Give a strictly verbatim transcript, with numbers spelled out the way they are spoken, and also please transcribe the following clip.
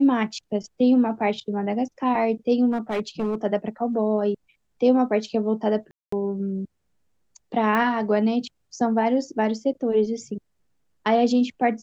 temáticas. Tem uma parte do Madagascar, tem uma parte que é voltada pra cowboy, tem uma parte que é voltada pro, pra água, né? Tipo, são vários, vários setores, assim. Aí a gente participa